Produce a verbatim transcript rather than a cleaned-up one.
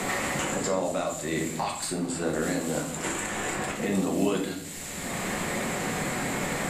It's all about the auxins that are in the in the wood.